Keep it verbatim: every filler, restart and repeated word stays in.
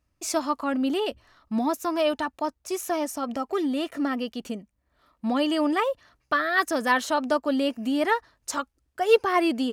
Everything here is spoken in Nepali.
सहकर्मीले मसँग एउटा पच्चिस सय शब्दको लेख मागेकी थिइन्। मैले उनलाई पाँच हजार शब्दको लेख दिएर छक्कै पारिदिएँ!